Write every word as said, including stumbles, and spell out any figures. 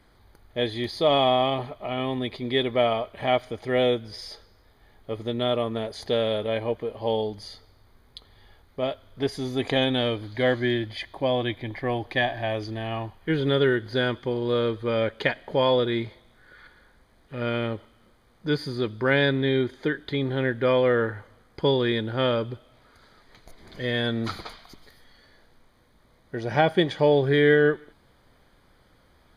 As you saw, I only can get about half the threads of the nut on that stud. I hope it holds. But this is the kind of garbage quality control Cat has now. Here's another example of uh, Cat quality. Uh, this is a brand new thirteen hundred dollar pulley and hub. And there's a half inch hole here.